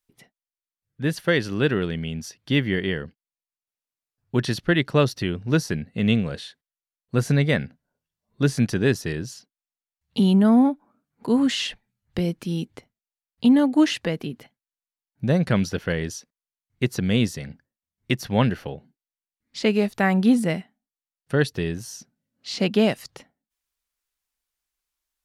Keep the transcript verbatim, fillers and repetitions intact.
This phrase literally means give your ear, which is pretty close to listen in English. Listen again. Listen to this is اینو گوش بدید. اینو گوش بدید. Then comes the phrase it's amazing. It's wonderful. شگفت‌انگیزه. First is شگفت.